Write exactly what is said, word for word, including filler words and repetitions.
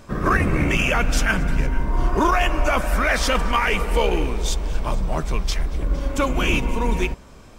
Bring me a champion! Rend the flesh of my foes! A mortal champion to wade through the